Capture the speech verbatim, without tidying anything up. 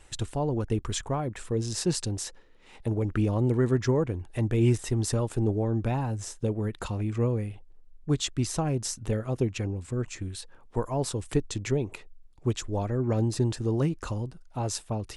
to follow what they prescribed for his assistance, and went beyond the river Jordan, and bathed himself in the warm baths that were at Callirrhoe, which, besides their other general virtues, were also fit to drink, which water runs into the lake called Asphalti.